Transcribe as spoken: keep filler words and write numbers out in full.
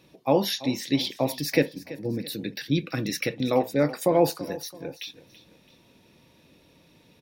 ausschließlich auf Disketten, womit zum Betrieb ein Diskettenlaufwerk vorausgesetzt wird.